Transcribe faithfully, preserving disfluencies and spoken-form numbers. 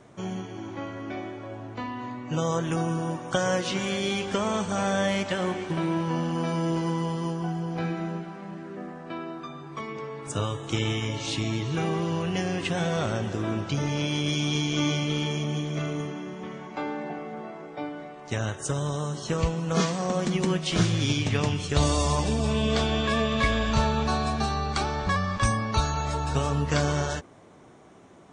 lo lu ca gì có hai đâu cho kê chỉ lu nữ ra đun đi cha cho trong nó vua chỉ rong chóng con gà